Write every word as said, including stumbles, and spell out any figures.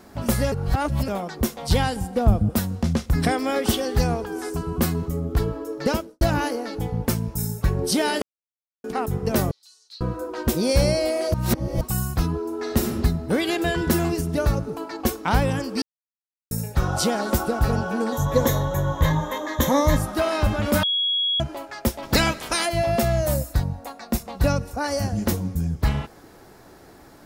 The pop dub, jazz dub, commercial dubs, dub higher, jazz pop dub, yeah, rhythm and blues dub, R and B, jazz dub and blues dub, house dub and rock dub, dub fire, dub fire.